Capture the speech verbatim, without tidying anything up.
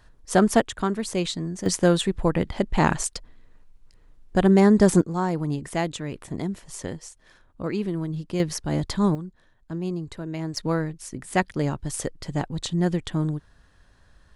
Some such conversations as those reported had passed. But a man doesn't lie when he exaggerates an emphasis, or even when he gives by a tone a meaning to a man's words exactly opposite to that which another tone would.